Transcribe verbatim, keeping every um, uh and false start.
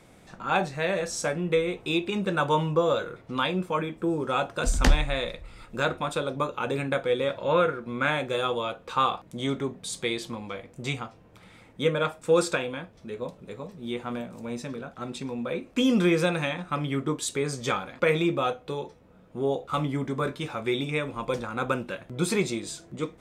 आज है संडे अठारह नवंबर नौ बयालीस रात का समय है। घर पहुंचा लगभग आधे घंटा पहले और मैं गया हुआ था यूट्यूब स्पेस मुंबई। जी हाँ, ये मेरा फर्स्ट टाइम है। देखो देखो ये हमें वहीं से मिला, आमची मुंबई। तीन रीजन है हम यूट्यूब स्पेस जा रहे हैं। पहली बात तो वो हम यूट्यूबर की हवेली है, वहां पर जाना बनता है। दूसरी चीज जो